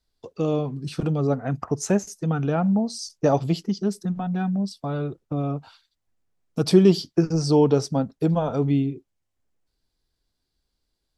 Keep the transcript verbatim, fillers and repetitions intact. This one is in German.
äh, ich würde mal sagen, ein Prozess, den man lernen muss, der auch wichtig ist, den man lernen muss, weil äh, natürlich ist es so, dass man immer irgendwie